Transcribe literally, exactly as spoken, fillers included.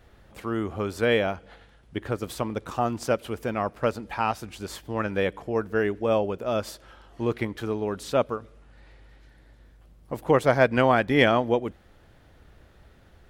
through Hosea, because of some of the concepts within our present passage this morning, they accord very well with us looking to the Lord's Supper. Of course, I had no idea what would